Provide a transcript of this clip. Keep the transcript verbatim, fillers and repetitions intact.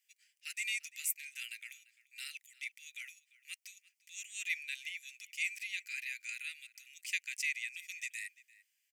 ಹದಿನೈದು ಬಸ್ ನಿಲ್ದಾಣಗಳು, ನಾಲ್ಕು ಡಿಪೋಗಳು ಮತ್ತು ಪೂರ್ವ ರಿಮ್ನಲ್ಲಿ ಒಂದು ಕೇಂದ್ರೀಯ ಕಾರ್ಯಾಗಾರ ಮತ್ತು ಮುಖ್ಯ ಕಚೇರಿಯನ್ನು ಹೊಂದಿದೆ.